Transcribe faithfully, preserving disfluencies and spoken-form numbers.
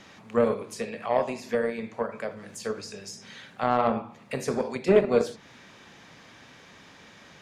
roads and all these very important government services. Um, and so what we did was